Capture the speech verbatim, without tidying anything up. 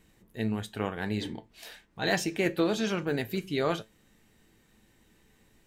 en nuestro organismo, ¿vale? Así que todos esos beneficios